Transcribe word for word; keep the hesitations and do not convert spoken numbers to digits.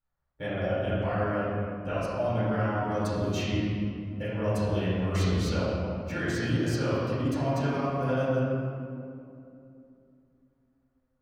and a environment that was on the ground, relatively cheap, and relatively immersive. So curious, so, you, so can you talk to about that?